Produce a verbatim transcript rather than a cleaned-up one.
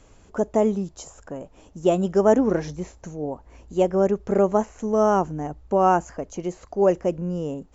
Католическое. Я не говорю Рождество. Я говорю православная Пасха. Через сколько дней?